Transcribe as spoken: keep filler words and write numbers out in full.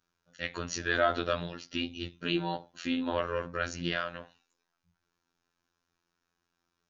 È considerato da molti il primo film horror brasiliano.